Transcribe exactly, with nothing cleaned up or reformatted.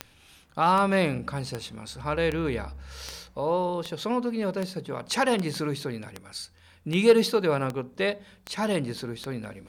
アーメン、感謝します。ハレルヤ。おー、その時に私たちはチャレンジする人になります。逃げる人ではなくってチャレンジする人になります。